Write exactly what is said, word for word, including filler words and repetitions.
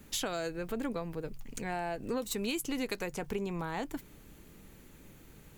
Хорошо, по-другому буду. Ну, в общем, есть люди, которые тебя принимают.